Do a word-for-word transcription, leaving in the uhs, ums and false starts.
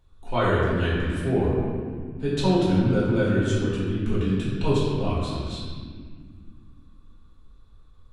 Quired the night before, they told him that letters were to be put into post boxes.